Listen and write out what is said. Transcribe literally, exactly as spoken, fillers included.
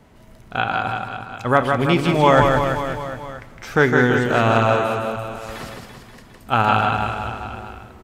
Uh, eruption. We need some more triggers of uh,